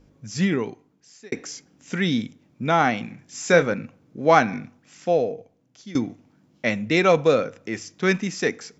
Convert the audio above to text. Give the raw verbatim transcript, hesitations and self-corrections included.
zero six three nine seven one four Q and date of birth is twenty six